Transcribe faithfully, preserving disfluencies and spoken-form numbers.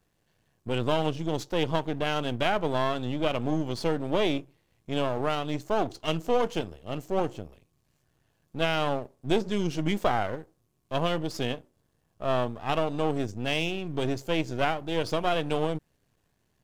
But as long as you're going to stay hunkered down in Babylon and you got to move a certain way, you know, around these folks, unfortunately, unfortunately. Now, this dude should be fired, one hundred percent. Um, I don't know his name, but his face is out there. Somebody know him.